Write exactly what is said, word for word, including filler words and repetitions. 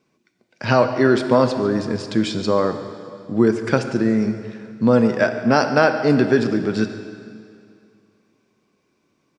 how irresponsible these institutions are with custodying money, at, not not individually, but just